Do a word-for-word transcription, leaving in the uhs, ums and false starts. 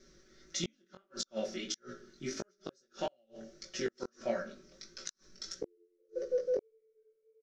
To use the conference call feature, you first place a call to your first party.